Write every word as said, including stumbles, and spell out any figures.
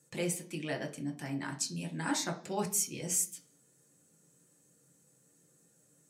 prestati gledati na taj način, jer naša podsvijest